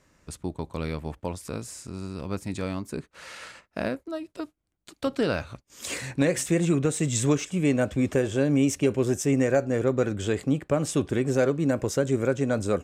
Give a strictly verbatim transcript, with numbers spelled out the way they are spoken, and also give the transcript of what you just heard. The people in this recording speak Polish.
spółką kolejową w Polsce z, z obecnie działających. No i to To, to tyle. No jak stwierdził dosyć złośliwie na Twitterze miejski opozycyjny radny Robert Grzechnik, pan Sutryk zarobi na posadzie w Radzie Nadzorczej